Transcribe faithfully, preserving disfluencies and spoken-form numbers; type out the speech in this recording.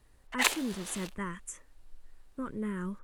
I shouldn't have said that. Not now.